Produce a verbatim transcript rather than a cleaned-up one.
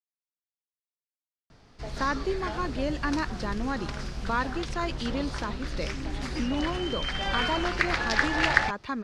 ᱥᱟᱹᱨᱫᱤ ᱢᱟᱦᱟ ᱜᱮᱞ ᱟᱱᱟᱜ ᱡᱟᱱᱩᱣᱟᱨᱤ ᱵᱟᱨᱜᱮᱥᱟᱭ ᱤᱨᱟᱹᱞ ᱥᱟᱹᱦᱤᱛ ᱨᱮ ᱞᱩᱳᱝ ᱫᱚ ᱟᱫᱟᱞᱚᱛ ᱨᱮ ᱦᱟᱹᱡᱤᱨ ᱨᱮᱭᱟᱜ ᱠᱟᱛᱷᱟ